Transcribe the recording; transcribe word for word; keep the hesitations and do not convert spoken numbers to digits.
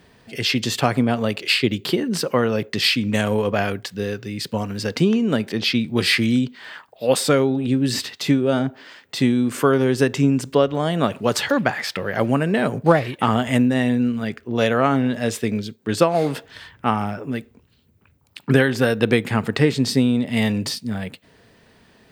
Is she just talking about like shitty kids, or like does she know about the the spawn of Zatine? Like, did she was she also used to uh, to further Zatine's bloodline? Like, what's her backstory? I want to know. Right. Uh, and then like later on, as things resolve, uh, like there's uh, the big confrontation scene, and like